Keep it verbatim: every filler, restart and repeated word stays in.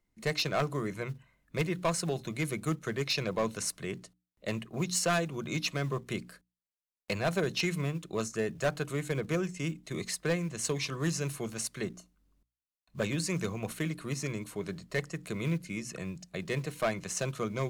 detection algorithm made it possible to give a good prediction about the split and which side would each member pick. Another achievement was the data-driven ability to explain the social reason for the split. By using the homophilic reasoning for the detected communities and identifying the central node